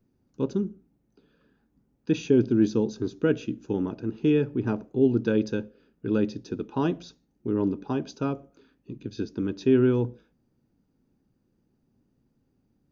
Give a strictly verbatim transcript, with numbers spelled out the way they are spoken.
button. This shows the results in spreadsheet format, and here we have all the data related to the pipes. We're on the Pipes tab. It gives us the material,